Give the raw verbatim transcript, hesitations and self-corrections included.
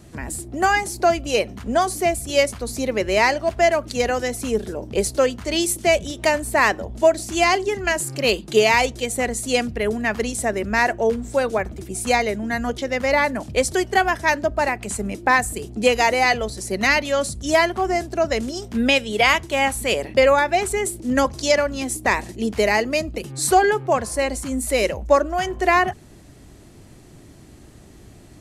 No estoy bien, no sé si esto sirve de algo, pero quiero decirlo. Estoy triste y cansado. Por si alguien más cree que hay que ser siempre una brisa de mar o un fuego artificial en una noche de verano, estoy trabajando para que se me pase. Llegaré a los escenarios y algo dentro de mí me dirá qué hacer, pero a veces no quiero ni estar, literalmente, solo por ser sincero, por no entrar